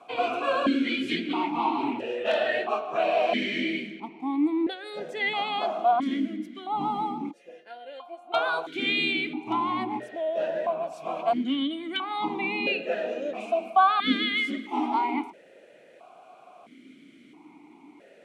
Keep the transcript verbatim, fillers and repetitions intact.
Upon the mountain, violence born. Out of his mouth came violence born. And all around me, so fine. I have